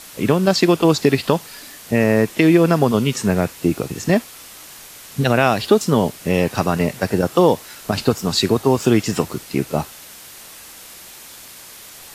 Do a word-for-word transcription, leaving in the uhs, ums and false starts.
いろんな仕事をしている人、えー、っていうようなものにつながっていくわけですね。だから、一つの、えー、カバネだけだと、まあ、一つの仕事をする一族っていうか、